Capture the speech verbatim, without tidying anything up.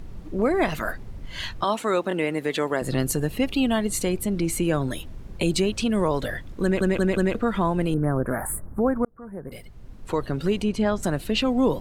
wherever. Offer open to individual residents of the fifty United States and D C only. Age eighteen or older. Limit, limit, limit, limit per home and email address. Void where prohibited. For complete details and official rules,